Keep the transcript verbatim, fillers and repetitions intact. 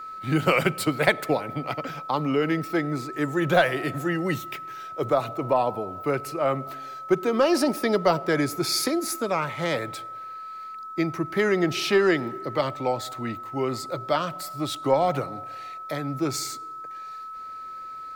You know, to that one, I'm learning things every day, every week about the Bible. But um, but the amazing thing about that is the sense that I had in preparing and sharing about last week was about this garden and this